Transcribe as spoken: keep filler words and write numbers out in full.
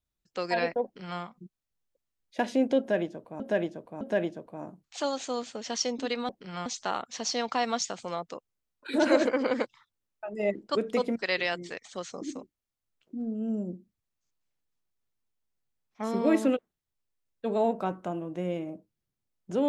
とぐらいな。写真撮ったりとか、撮ったりとか、撮ったりとか。そうそうそう、写真撮りました。写真を買いました、その後。ね、撮ってくれるやつ。そうそうそう。うんうん。すごいその人が多かったので、